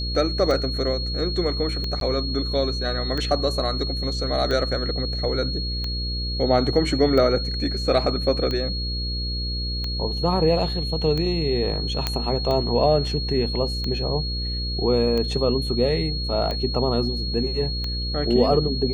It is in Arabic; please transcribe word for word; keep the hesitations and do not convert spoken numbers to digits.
ده طبيعة انفراد، انتوا مالكمش في التحولات دي خالص يعني، وما فيش حد اصلا عندكم في نص الملعب يعرف يعمل لكم التحولات دي، وما عندكمش جملة ولا تكتيك الصراحة دي الفترة دي يعني. هو بصراحة الريال آخر فترة دي مش أحسن حاجة طبعا. هو اه انشيلوتي خلاص مش أهو، وتشافي ألونسو جاي فأكيد طبعا هيظبط الدنيا. اكيد. وأرنولد